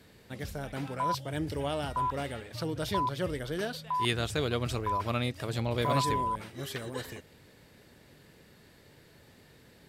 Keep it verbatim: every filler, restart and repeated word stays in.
En aquesta temporada esperem trobar la temporada que ve. Salutacions a Jordi Casellas. I d'Esteve Llop, un servidor. Bona nit, que vagi molt bé, bon estiu. Que vagi molt bé, bon estiu, bon estiu.